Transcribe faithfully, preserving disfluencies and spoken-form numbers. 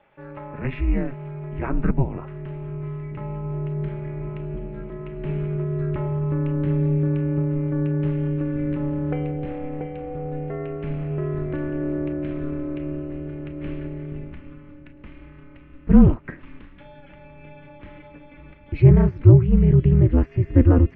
Režie Jan Drbohlav. Prolog. Žena s dlouhými rudými vlasy zvedla ruce